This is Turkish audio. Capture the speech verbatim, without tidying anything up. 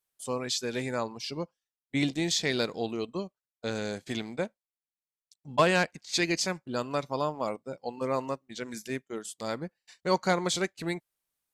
sonra işte rehin almış şu bu. Bildiğin şeyler oluyordu eee, filmde. Bayağı iç içe geçen planlar falan vardı. Onları anlatmayacağım. İzleyip görürsün abi. Ve o karmaşada kimin